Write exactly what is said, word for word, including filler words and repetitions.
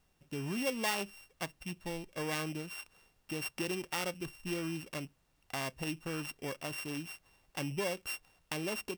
the real life of people around us, just getting out of the theories and uh, papers or essays and books, and let's get